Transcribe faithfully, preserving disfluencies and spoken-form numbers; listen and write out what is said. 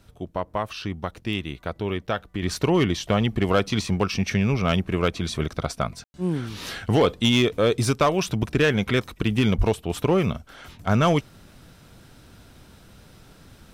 попавшие бактерии, которые так перестроились, что они превратились, им больше ничего не нужно, они превратились в электростанции. Mm. Вот, и э, из-за того, что бактериальная клетка предельно просто устроена, она очень